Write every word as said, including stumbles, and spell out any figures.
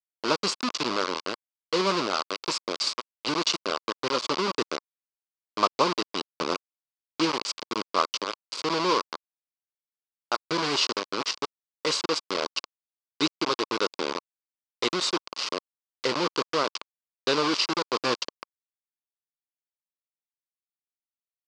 La Vestigia di Marea è un'animale che spesso viene citato per la sua grande età, ma quando è piccola, i rischi di faccia sono enormi. Appena esce dall'uscio, è sulla spiaggia, vittima del predatore, ed il suo uscio è molto fragile da non riuscire a proteggere.